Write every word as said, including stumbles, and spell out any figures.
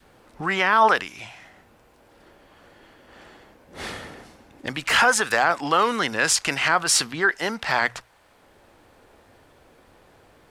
reality. And because of that, loneliness can have a severe impact